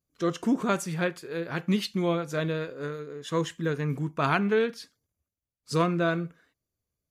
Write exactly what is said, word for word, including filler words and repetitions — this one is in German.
George Cukor hat sich halt, äh, hat nicht nur seine äh, Schauspielerin gut behandelt, sondern